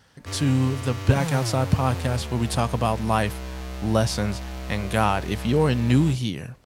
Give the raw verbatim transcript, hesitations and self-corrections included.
To the Back Outside podcast, where we talk about life, lessons, and God. If you're new here,